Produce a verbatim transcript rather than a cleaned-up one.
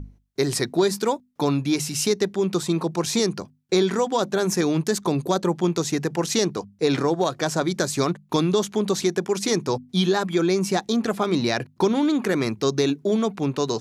el secuestro con diecisiete punto cinco por ciento, el robo a transeúntes con cuatro punto siete por ciento, el robo a casa-habitación con dos punto siete por ciento y la violencia intrafamiliar con un incremento del uno punto dos